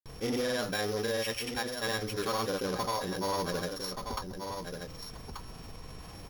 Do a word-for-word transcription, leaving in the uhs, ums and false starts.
India, Bangladesh, Pakistan, Sri Lanka, Nepal, and Bangladesh.